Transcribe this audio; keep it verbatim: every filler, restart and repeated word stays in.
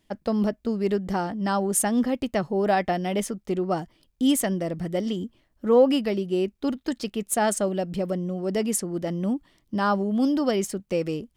ಹತ್ತೊಂಬತ್ತು ವಿರುದ್ಧ ನಾವು ಸಂಘಟಿತ ಹೋರಾಟ ನಡೆಸುತ್ತಿರುವ ಈ ಸಂದರ್ಭದಲ್ಲಿ ರೋಗಿಗಳಿಗೆ ತುರ್ತು ಚಿಕಿತ್ಸಾ ಸೌಲಭ್ಯವನ್ನು ಒದಗಿಸುವುದನ್ನು ನಾವು ಮುಂದುವರಿಸುತ್ತೇವೆ.